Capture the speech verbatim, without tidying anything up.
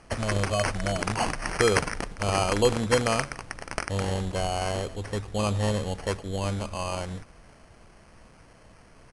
uh, that's one, two. Uh, loading's in there, and uh, we'll take one on him, and we'll take one on